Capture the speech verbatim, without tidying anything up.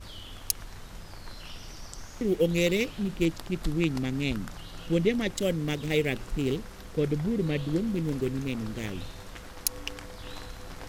Ong'ere nikech kit winy mang'eny, kuonde machon mag Hyrax Hill, kod bur maduong' miluongo ni Menengai.